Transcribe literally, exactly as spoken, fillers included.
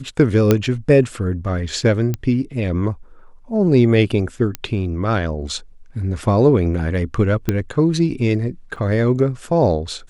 the village of Bedford by seven p m, only making thirteen miles, and the following night I put up at a cozy inn at Cuyahoga Falls.